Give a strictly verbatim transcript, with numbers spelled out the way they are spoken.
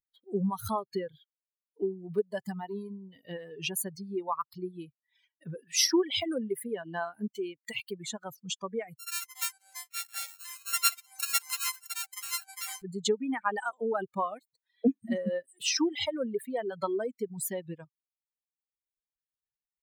ومخاطر وبدها تمارين جسدية وعقلية. شو الحلو اللي فيها؟ لا أنت بتحكي بشغف مش طبيعي. بدي تجاوبيني على أول بارت. شو الحلو اللي فيها اللي ضليتي مثابرة؟